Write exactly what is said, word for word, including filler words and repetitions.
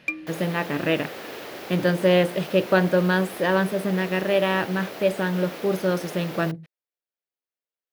en la carrera. Entonces es que cuanto más avanzas en la carrera, más pesan los cursos, o sea, en cuanto